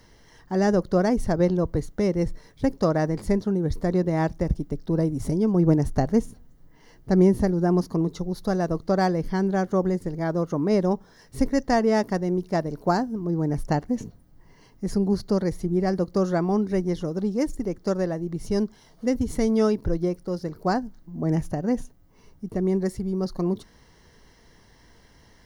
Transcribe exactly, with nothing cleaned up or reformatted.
A la doctora Isabel López Pérez, rectora del Centro Universitario de Arte, Arquitectura y Diseño. Muy buenas tardes. También saludamos con mucho gusto a la doctora Alejandra Robles Delgado Romero, secretaria académica del C U A D. Muy buenas tardes. Es un gusto recibir al doctor Ramón Reyes Rodríguez, director de la División de Diseño y Proyectos del C U A D. Buenas tardes. Y también recibimos con mucho